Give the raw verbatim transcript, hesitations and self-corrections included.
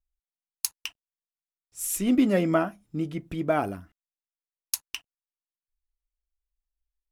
Simbi Nyaima nigi pi bala.